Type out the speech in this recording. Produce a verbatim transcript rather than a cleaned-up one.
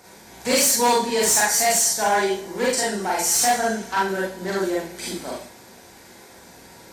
This will be a success story written by seven hundred million people.